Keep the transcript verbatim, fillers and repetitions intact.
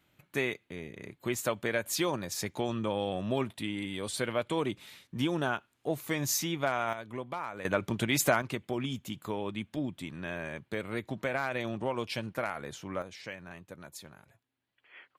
eh, questa operazione, secondo molti osservatori, di una offensiva globale dal punto di vista anche politico di Putin eh, per recuperare un ruolo centrale sulla scena internazionale?